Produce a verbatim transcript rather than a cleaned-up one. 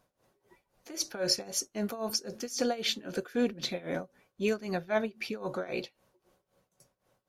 This process involves a distillation of the crude material, yielding a very pure grade.